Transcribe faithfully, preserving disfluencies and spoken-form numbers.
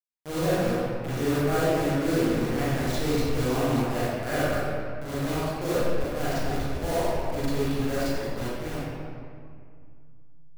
However, if your right and room and space belonging to that error will not put the pastor's fault into the rest of the